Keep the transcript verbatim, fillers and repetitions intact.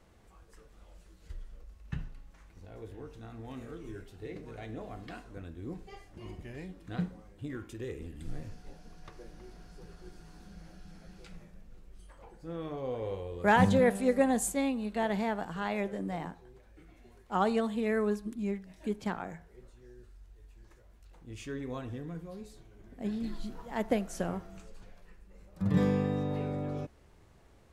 Because I was working on one earlier today that I know I'm not going to do. Okay. Not here today, anyway. So, Roger, if you're going to sing, you got to have it higher than that. All you'll hear was your guitar. You sure you want to hear my voice? I, I think so.